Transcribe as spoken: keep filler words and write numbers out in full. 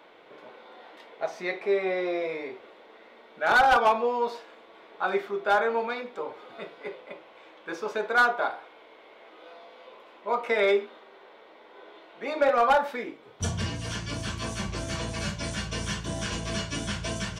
Así es que nada, vamos a disfrutar el momento. De eso se trata. Ok. Dímelo, Amalfi.